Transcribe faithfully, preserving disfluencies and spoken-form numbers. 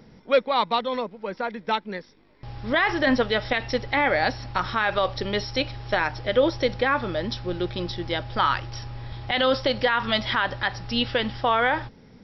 We could abandon our people inside the darkness. Residents of the affected areas are however optimistic that Edo State government will look into their plight. Edo State government had at different fora